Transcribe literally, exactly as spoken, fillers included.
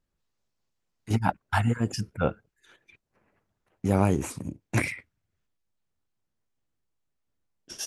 いや、あれはちょっと、やばいですね。